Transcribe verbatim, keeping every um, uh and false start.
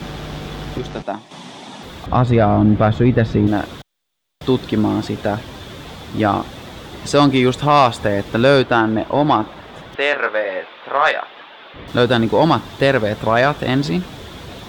just tätä asiaa on päässyt itse siinä tutkimaan sitä. Ja se onkin just haaste, että löytää ne omat terveet rajat. Löytää niinku omat terveet rajat ensin.